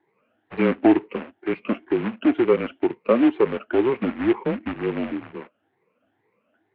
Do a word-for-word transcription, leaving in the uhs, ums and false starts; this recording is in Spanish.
Me aporta, estos productos eran exportados a mercados del Viejo y Nuevo Mundo.